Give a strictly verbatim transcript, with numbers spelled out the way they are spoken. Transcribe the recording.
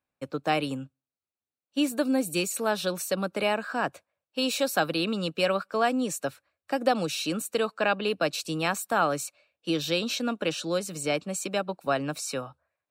Тутарин. Издавна здесь сложился матриархат, и еще со времени первых колонистов, когда мужчин с трех кораблей почти не осталось, и женщинам пришлось взять на себя буквально все.